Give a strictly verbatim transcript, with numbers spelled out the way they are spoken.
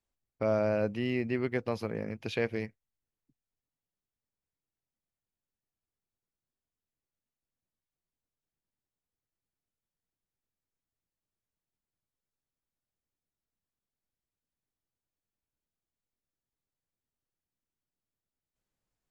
فدي دي وجهة نظري، يعني انت شايف ايه؟